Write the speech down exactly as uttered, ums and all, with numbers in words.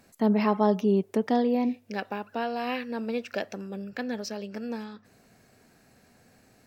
Sampai hafal gitu kalian? Nggak apa-apa lah, namanya juga temen, kan harus saling kenal.